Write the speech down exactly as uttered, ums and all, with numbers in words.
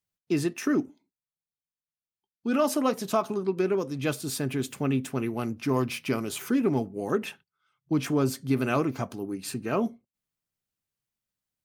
Is it true? We'd also like to talk a little bit about the Justice Center's twenty twenty-one George Jonas Freedom Award, which was given out a couple of weeks ago.